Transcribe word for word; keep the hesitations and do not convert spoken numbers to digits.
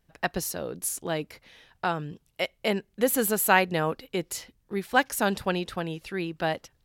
episodes. Like, um, and this is a side note, it reflects on twenty twenty-three, but